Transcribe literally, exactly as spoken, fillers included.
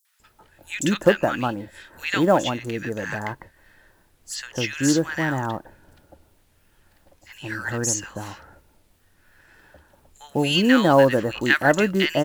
You, you took, took that money. money. We don't, we don't want, want you to give it back. back. So, so Judas, Judas went, went out, and he hurt himself. himself. Well, we know that if we ever do